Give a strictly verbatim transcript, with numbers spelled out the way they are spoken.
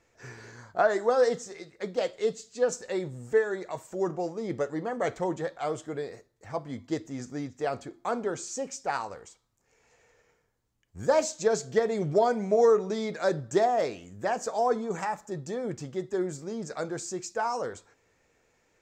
All right, well, it's it, again, it's just a very affordable lead. But remember, I told you I was going to help you get these leads down to under six dollars. That's just getting one more lead a day. That's all you have to do to get those leads under six dollars.